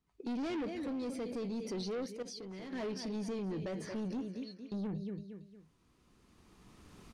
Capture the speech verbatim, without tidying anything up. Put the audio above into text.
Il est le premier satellite géostationnaire à utiliser une batterie lithium-ion.